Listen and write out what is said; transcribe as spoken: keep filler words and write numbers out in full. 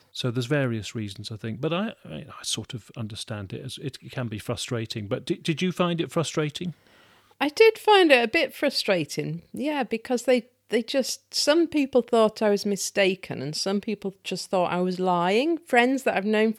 So there's various reasons, I think. But I, I, I sort of understand it. As it can be frustrating. But did, did you find it frustrating? I did find it a bit frustrating, yeah, because they, they just, some people thought I was mistaken and some people just thought I was lying. Friends that I've known